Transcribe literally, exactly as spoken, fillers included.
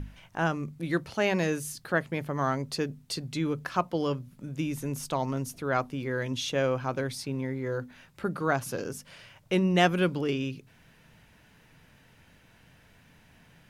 Um, your plan is, correct me if I'm wrong, to to do a couple of these installments throughout the year and show how their senior year progresses. Inevitably,